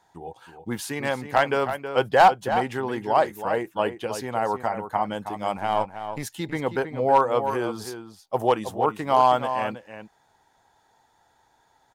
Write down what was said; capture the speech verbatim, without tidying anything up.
We've seen him kind of adapt to Major League life, right? Like Jesse and I were kind of commenting on how he's keeping a bit more of his of what he's working on, and